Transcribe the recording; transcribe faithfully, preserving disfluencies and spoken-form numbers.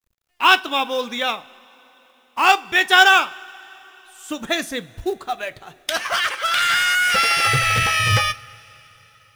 आत्मा बोल दिया, अब बेचारा सुबह से भूखा बैठा है।